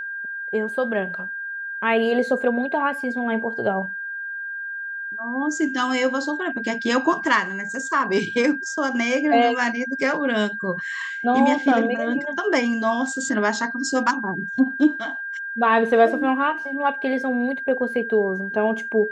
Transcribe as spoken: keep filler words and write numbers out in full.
Eu sou branca. Aí ele sofreu muito racismo lá em Portugal. Nossa, então eu vou sofrer, porque aqui é o contrário, né? Você sabe, eu sou negra, meu É, marido que é o branco. E minha nossa, filha é branca menina. também. Nossa, você não vai achar que eu sou babada. Vai, você vai sofrer um racismo lá porque eles são muito preconceituosos. Então, tipo,